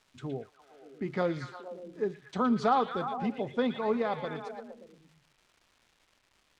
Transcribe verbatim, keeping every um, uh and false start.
tool, because it turns out that people think, oh yeah, but it's